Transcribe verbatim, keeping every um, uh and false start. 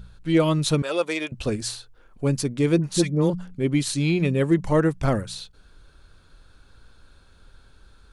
beyond some elevated place, whence a given signal may be seen in every part of Paris.